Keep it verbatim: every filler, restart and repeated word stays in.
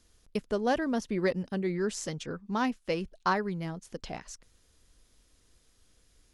If the letter must be written under your censure, my faith, I renounce the task.